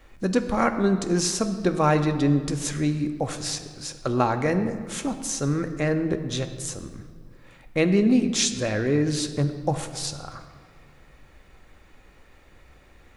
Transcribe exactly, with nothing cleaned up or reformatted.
The department is subdivided into three offices, Lagen, Flotsam and Jetsam, and in each there is an officer.